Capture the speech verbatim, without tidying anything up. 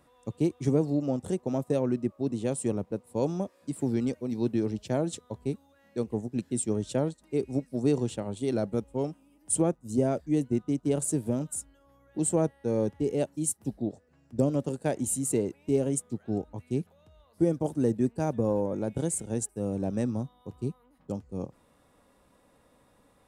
Ok, je vais vous montrer comment faire le dépôt déjà sur la plateforme. Il faut venir au niveau de Recharge. Ok, donc vous cliquez sur Recharge et vous pouvez recharger la plateforme soit via U S D T T R C vingt ou soit euh, T R X tout court. Dans notre cas ici, c'est T R X tout court. Ok, peu importe les deux cas, bah, l'adresse reste euh, la même. Hein, ok, donc euh,